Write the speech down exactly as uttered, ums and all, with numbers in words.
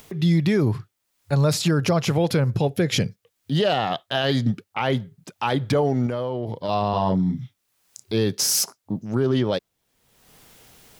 do you do? Unless you're John Travolta in Pulp Fiction. Yeah, I I I don't know. Um, it's really like